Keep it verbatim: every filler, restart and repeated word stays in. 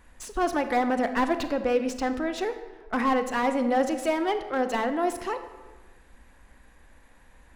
Suppose my grandmother ever took a baby's temperature, or had its eyes and nose examined, or its adenoids cut?